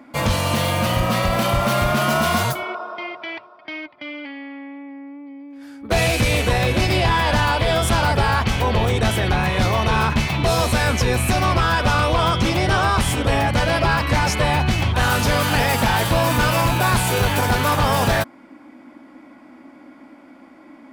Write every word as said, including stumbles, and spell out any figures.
実質の毎晩を君の全てで爆破して単純明快こんなもんだすったもので